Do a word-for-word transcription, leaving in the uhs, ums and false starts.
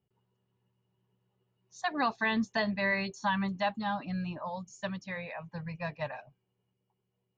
Several friends then buried Simon Dubnow in the old cemetery of the Riga ghetto.